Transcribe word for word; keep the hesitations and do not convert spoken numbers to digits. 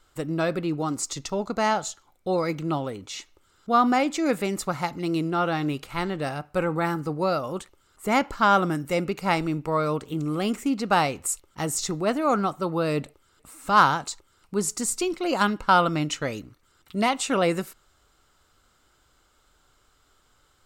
that nobody wants to talk about or acknowledge. While major events were happening in not only Canada but around the world, their parliament then became embroiled in lengthy debates as to whether or not the word fart was distinctly unparliamentary. Naturally, the